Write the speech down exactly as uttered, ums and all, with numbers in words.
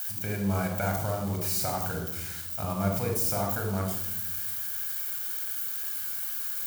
been my background with soccer. Um, I played soccer my